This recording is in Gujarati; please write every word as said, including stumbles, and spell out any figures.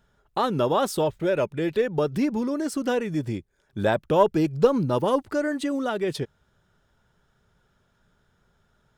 આ નવા સોફ્ટવેર અપડેટે બધી ભૂલોને સુધારી દીધી. લેપટોપ એકદમ નવા ઉપકરણ જેવું લાગે છે!